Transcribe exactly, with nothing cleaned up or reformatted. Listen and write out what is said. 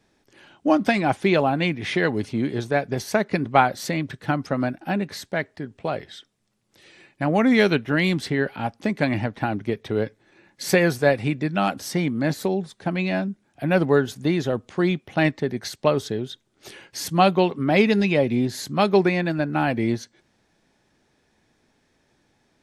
One thing I feel I need to share with you is that the second bite seemed to come from an unexpected place. Now, one of the other dreams here, I think I'm going to have time to get to it, says that he did not see missiles coming in. In other words, these are pre-planted explosives, smuggled, made in the eighties, smuggled in in the nineties.